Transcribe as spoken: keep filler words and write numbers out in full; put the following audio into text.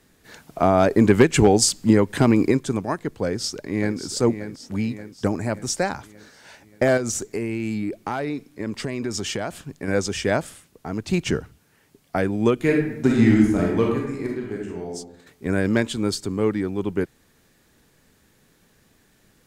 uh, individuals, you know, coming into the marketplace, and so we don't have the staff. As a, I am trained as a chef, and as a chef, I'm a teacher. I look at the youth, I look at the individuals, and I mentioned this to Modi a little bit